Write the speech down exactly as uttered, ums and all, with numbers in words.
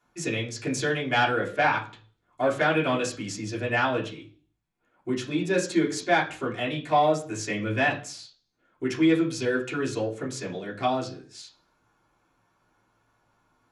Reasonings concerning matter of fact are founded on a species of analogy, which leads us to expect from any cause the same events, which we have observed to result from similar causes.